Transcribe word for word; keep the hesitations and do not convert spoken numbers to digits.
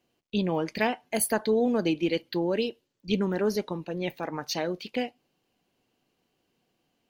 Inoltre è stato uno dei direttori di numerose compagnie farmaceutiche